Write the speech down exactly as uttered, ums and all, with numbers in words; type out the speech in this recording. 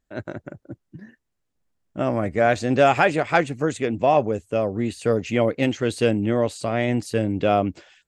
Oh my gosh. And uh, how'd you, how'd you first get involved with uh, research, you know, interest in neuroscience and, um,